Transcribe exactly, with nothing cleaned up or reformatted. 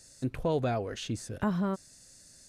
in twelve hours, she said. Uh-huh.